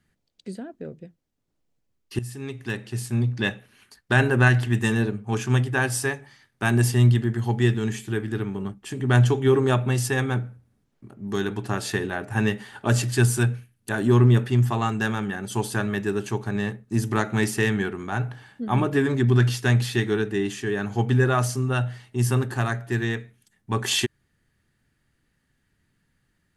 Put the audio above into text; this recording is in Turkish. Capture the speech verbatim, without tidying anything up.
Güzel bir hobi. Kesinlikle, kesinlikle. Ben de belki bir denerim. Hoşuma giderse ben de senin gibi bir hobiye dönüştürebilirim bunu. Çünkü ben çok yorum yapmayı sevmem böyle bu tarz şeylerde. Hani açıkçası ya yorum yapayım falan demem yani. Sosyal medyada çok hani iz bırakmayı sevmiyorum ben. Hı hı. Ama dediğim gibi bu da kişiden kişiye göre değişiyor. Yani hobileri aslında insanın karakteri, bakışı